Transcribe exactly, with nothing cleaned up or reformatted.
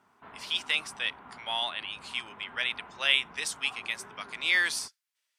If he thinks that Kamal and E Q will be ready to play this week against the Buccaneers,